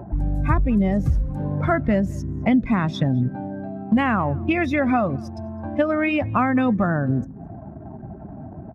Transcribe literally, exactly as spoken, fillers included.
happiness, purpose, and passion. Now, here's your host, Hillary Arno Burns.